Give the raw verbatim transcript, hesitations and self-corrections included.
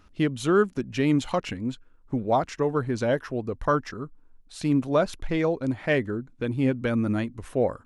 He observed that James Hutchings, who watched over his actual departure, seemed less pale and haggard than he had been the night before.